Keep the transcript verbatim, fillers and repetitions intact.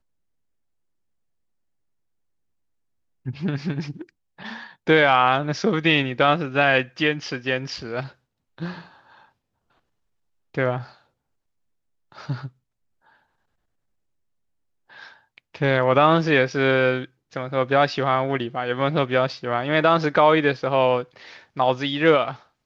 对啊，那说不定你当时在坚持坚持，对吧？对，我当时也是怎么说，比较喜欢物理吧，也不能说比较喜欢，因为当时高一的时候脑子一热，